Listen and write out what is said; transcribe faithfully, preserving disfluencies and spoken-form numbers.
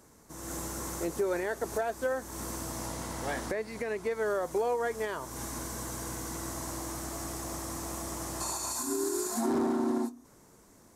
into an air compressor. Right. Benji's going to give her a blow right now.